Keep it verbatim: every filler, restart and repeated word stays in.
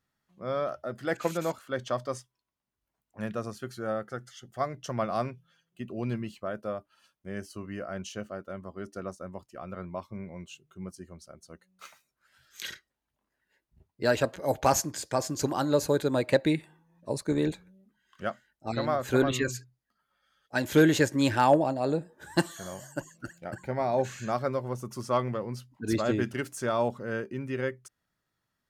Äh, vielleicht kommt er noch, vielleicht schafft das. Dass er es wirklich äh, gesagt, fangt schon mal an, geht ohne mich weiter. Nee, so wie ein Chef halt einfach ist, der lässt einfach die anderen machen und kümmert sich um sein Zeug. Ja, ich habe auch passend, passend zum Anlass heute My Cappy ausgewählt. Ja. Ein, man, fröhliches, ein fröhliches Ni Hao an alle. Genau. Ja, können wir auch nachher noch was dazu sagen. Bei uns Richtig. zwei betrifft es ja auch äh, indirekt.